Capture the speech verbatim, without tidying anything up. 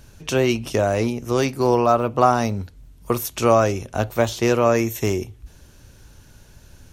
dreigiau ddwy gôl ar y blaen wrth droi ac felly roedd hi.